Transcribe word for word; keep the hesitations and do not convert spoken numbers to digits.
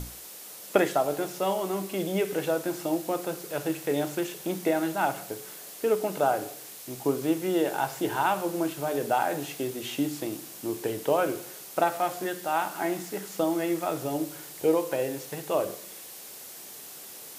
prestava atenção ou não queria prestar atenção quanto a essas diferenças internas da África. Pelo contrário, inclusive acirrava algumas rivalidades que existissem no território para facilitar a inserção e a invasão europeia nesse território.